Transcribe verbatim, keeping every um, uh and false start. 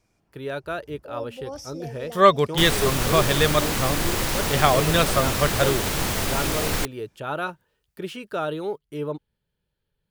क्रिया का एक आवश्यक अंग है। त्र गोटिए संघ हेले मध्य यह अन्य संघ ठारू जानवरों के लिए चारा, कृषि कार्यों एवं